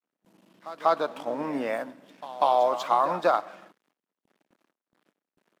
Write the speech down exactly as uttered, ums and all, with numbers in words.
他的童年饱尝着